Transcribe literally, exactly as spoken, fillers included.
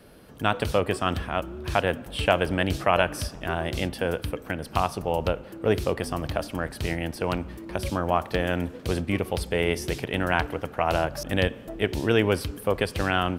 Not to focus on how, how to shove as many products uh, into the footprint as possible, but really focus on the customer experience. So when a customer walked in, it was a beautiful space, they could interact with the products, and it, it really was focused around